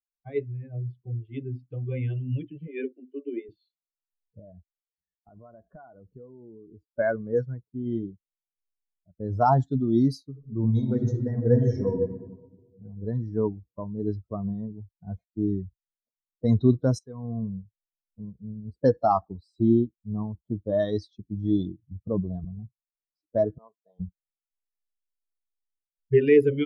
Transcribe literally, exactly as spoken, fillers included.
né, as escondidas estão ganhando muito dinheiro com tudo isso. É. Agora, cara, o que eu espero mesmo é que, apesar de tudo isso, domingo a gente tem um grande jogo. Um grande jogo, Palmeiras e Flamengo. Acho que tem tudo para ser um, um, um espetáculo, se não tiver esse tipo de, de problema, né? Espero que não tenha. Beleza, meu